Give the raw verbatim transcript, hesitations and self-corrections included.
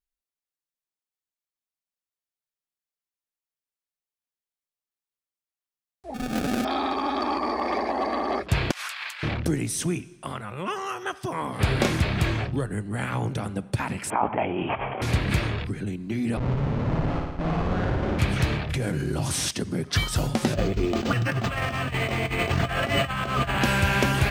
Pretty sweet on a llama farm, running round on the paddocks all day. Really need a get lost and make yourself play.